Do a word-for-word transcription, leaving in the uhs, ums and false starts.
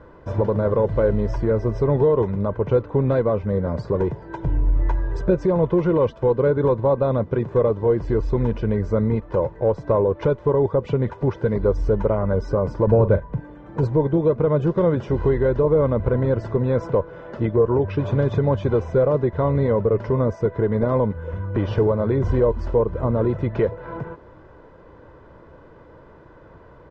Slobodna Evropa, emisija za Crnu Goru. Na početku najvažniji naslovi. Specijalno tužilaštvo odredilo dva dana pritvora dvojici osumnjičenih za mito. Ostalo četvoro uhapšenih pušteni da se brane sa slobode. Zbog duga prema Đukanoviću, koji ga je doveo na premijersko mjesto, Igor Lukšić neće moći da se radikalnije obračuna sa kriminalom, piše u analizi Oxford analitike.